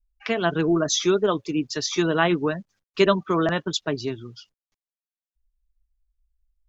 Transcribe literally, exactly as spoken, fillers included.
la regulació de la utilització de l'aigua, que era un problema pels pagesos.